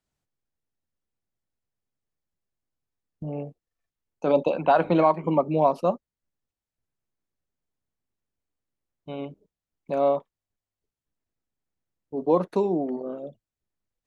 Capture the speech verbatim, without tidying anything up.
مم. طب انت انت عارف مين اللي معاكم في المجموعة صح؟ مم. اه. وبورتو و...